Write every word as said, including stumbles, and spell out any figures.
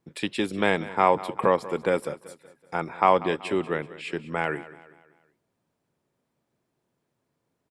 teaches men how to cross the desert and how their children should marry.